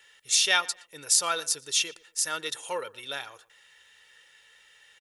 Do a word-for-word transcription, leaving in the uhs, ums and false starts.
His shout in the silence of the ship sounded horribly loud.